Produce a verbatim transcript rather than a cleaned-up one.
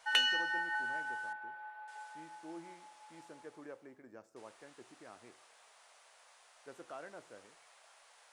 त्यांच्याबद्दल मी पुन्हा एकदा सांगतो की तोही ती संख्या थोडी आपल्या इकडे जास्त वाटते आणि त्याची ती आहे. त्याचं कारण असं आहे